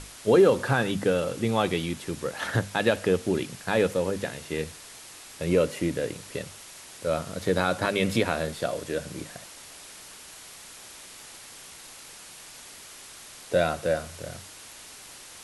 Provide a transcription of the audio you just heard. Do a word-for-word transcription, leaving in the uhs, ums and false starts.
我有看一个另外一个 YouTuber， 他叫哥布林，他有时候会讲一些很有趣的影片，对吧？而且他他年纪还很小，我觉得很厉害。对啊，对啊，对啊。